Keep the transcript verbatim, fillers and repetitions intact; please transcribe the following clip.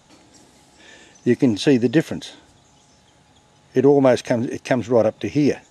you can see the difference. It almost comes, it comes right up to here.